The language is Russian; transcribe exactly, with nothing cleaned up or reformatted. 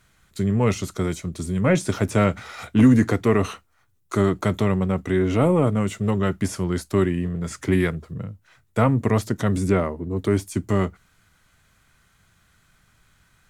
Ты не можешь рассказать, чем ты занимаешься, хотя люди, которых, к которым она приезжала, она очень много описывала истории именно с клиентами. Там просто камсдяу. Ну, то есть, типа...